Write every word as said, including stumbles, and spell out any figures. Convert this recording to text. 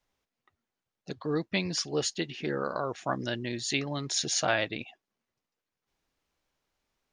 The groupings listed here are from the New Zealand Society.